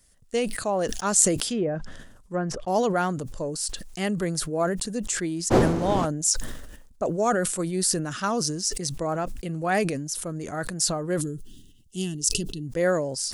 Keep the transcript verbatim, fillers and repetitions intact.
They call it acequia, runs all around the post and brings water to the trees and lawns. But water for use in the houses is brought up in wagons from the Arkansas River and is kept in barrels.